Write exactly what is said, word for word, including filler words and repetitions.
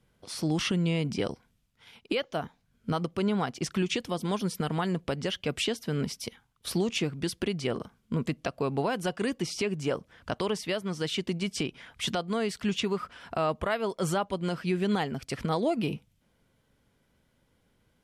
слушания дел. Это, надо понимать, исключит возможность нормальной поддержки общественности в случаях беспредела. Ну, ведь такое бывает, закрытость всех дел, которые связаны с защитой детей. Вообще-то одно из ключевых э, правил западных ювенальных технологий